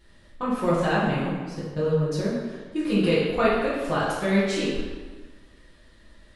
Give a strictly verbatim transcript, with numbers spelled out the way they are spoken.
On Fourth Avenue, said Billy Windsor, you can get quite good flats very cheap.